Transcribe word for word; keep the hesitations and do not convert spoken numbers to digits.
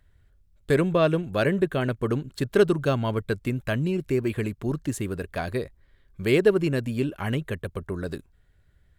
பெரும்பாலும் வறண்டு காணப்படும் சித்ரதுர்கா மாவட்டத்தின் தண்ணீர் தேவைகளை பூர்த்தி செய்வதற்காக வேதவதி நதியில் அணை கட்டப்பட்டுள்ளது.